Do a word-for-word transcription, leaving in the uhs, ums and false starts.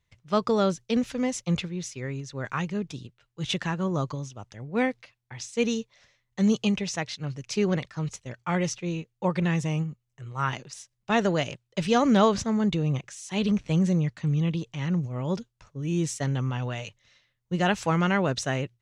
Vocalo's infamous interview series where I go deep with Chicago locals about their work, our city, and the intersection of the two when it comes to their artistry, organizing, and lives. By the way, if y'all know of someone doing exciting things in your community and world, please send them my way. We got a form on our website,